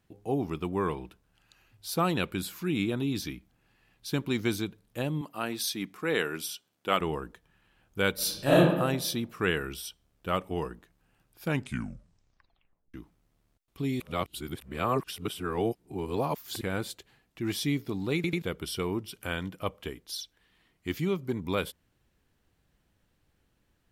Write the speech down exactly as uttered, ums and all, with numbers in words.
over the world. Sign up is free and easy. Simply visit M I C prayers dot org. That's M I C prayers dot org. Thank you. Please adopt this podcast to receive the latest episodes and updates. If you have been blessed